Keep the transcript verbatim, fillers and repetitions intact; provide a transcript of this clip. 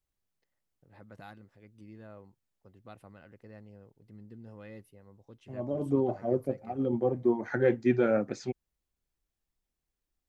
بحب اتعلم حاجات جديده ما كنتش بعرف اعملها قبل كده يعني، ودي من ضمن هواياتي يعني، ما باخدش انا فيها كورسات برضو وحاجات حاولت زي كده. اتعلم برضو حاجة جديدة بس